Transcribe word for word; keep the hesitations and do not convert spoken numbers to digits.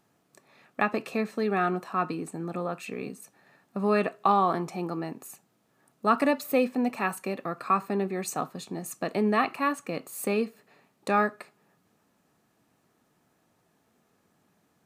Wrap it carefully round with hobbies and little luxuries. Avoid all entanglements. Lock it up safe in the casket or coffin of your selfishness, but in that casket, safe, dark,